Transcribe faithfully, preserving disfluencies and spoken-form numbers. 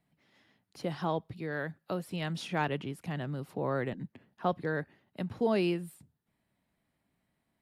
to help your O C M strategies kind of move forward and help your employees